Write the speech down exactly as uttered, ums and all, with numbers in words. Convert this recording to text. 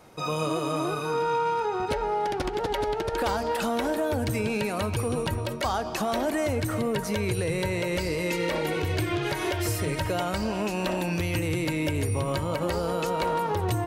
काठर दिया को पाठरे खोजिले से काम मिलिबा।